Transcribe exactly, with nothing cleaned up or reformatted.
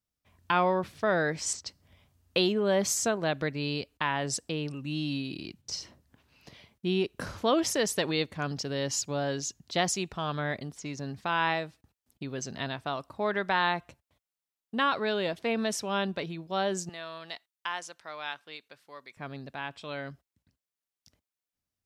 our first A-list celebrity as a lead. The closest that we have come to this was Jesse Palmer in season five. He was an N F L quarterback. Not really a famous one, but he was known as a pro athlete before becoming The Bachelor.